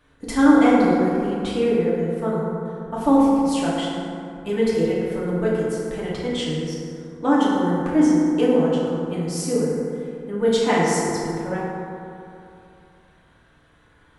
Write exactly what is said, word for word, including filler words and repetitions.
The tunnel ended like the interior of a funnel, a faulty construction, imitated from the wickets of penitentiaries, logical in a prison, illogical in a sewer, and which has since been corrected.